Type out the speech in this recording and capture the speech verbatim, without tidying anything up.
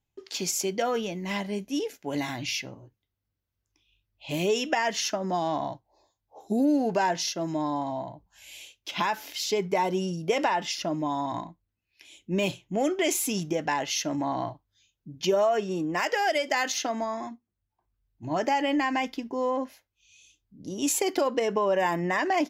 که صدای نره دیو بلند شد. هی بر شما، هو بر شما، کفش دریده بر شما، مهمون رسیده بر شما، جایی نداره در شما. مادر نمکی گفت گیس تو ببرن نمکی.